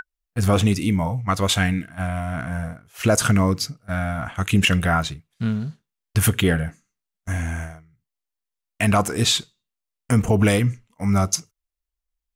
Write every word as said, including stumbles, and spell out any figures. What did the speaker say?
Het was niet Imo, maar het was zijn uh, flatgenoot uh, Hakim Shangazi. Mm. De verkeerde. Uh, en dat is een probleem, omdat